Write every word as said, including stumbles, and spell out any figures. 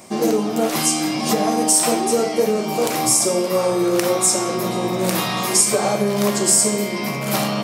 Little notes, can't expect a bit of votes. Don't know your old time looking in, describing what you're seeing.